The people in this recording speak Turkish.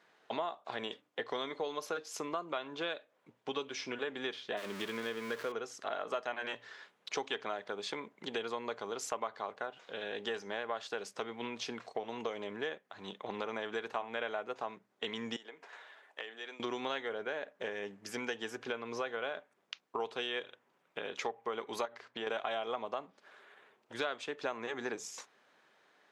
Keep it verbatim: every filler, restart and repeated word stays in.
Ama hani ekonomik olması açısından bence bu da düşünülebilir. Yani birinin evinde kalırız. Zaten hani çok yakın arkadaşım, gideriz onda kalırız, sabah kalkar e, gezmeye başlarız. Tabii bunun için konum da önemli. Hani onların evleri tam nerelerde tam emin değilim. Evlerin durumuna göre de e, bizim de gezi planımıza göre rotayı e, çok böyle uzak bir yere ayarlamadan güzel bir şey planlayabiliriz.